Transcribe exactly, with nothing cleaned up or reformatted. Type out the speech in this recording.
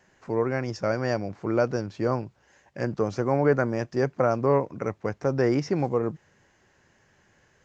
full organizado y me llamó full la atención. Entonces como que también estoy esperando respuestas de Ísimo, pero el